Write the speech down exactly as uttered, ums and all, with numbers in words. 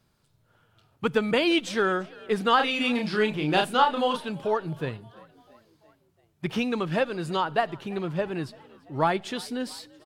But the major is not eating and drinking. That's not the most important thing. The kingdom of heaven is not that. The kingdom of heaven is righteousness,